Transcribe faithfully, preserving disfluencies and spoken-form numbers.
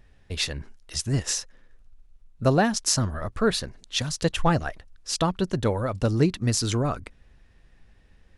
is this. The last summer, a person, just at twilight, stopped at the door of the late Missus Rugg.